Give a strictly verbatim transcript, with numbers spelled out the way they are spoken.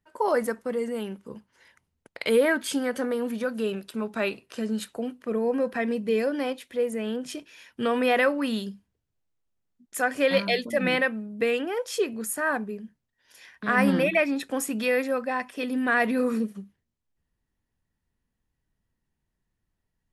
Coisa, por exemplo. Eu tinha também um videogame que meu pai, que a gente comprou, meu pai me deu, né, de presente. O nome era Wii. Só que ele, Ah, ele também era bem antigo, sabe? Aí nele uhum. a gente conseguia jogar aquele Mario.